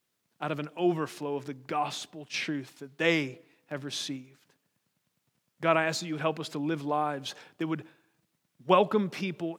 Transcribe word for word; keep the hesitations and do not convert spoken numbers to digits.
out of an overflow of the gospel truth that they have received. God, I ask that you would help us to live lives that would welcome people